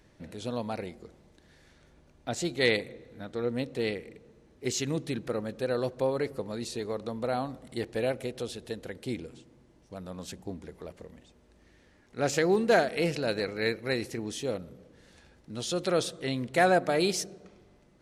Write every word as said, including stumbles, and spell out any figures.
que son los más ricos. Así que, naturalmente, es inútil prometer a los pobres, como dice Gordon Brown, y esperar que estos estén tranquilos cuando no se cumple con las promesas. La segunda es la de redistribución. Nosotros en cada país